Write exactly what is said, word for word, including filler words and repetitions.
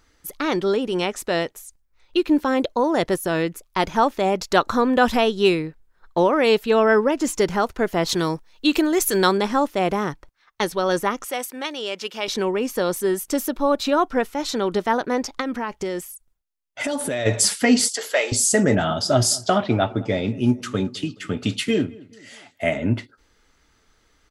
and leading experts. You can find all episodes at health ed dot com dot a u. Or if you're a registered health professional, you can listen on the Health Ed app, as well as access many educational resources to support your professional development and practice. Health Ed's face-to-face seminars are starting up again in twenty twenty-two, and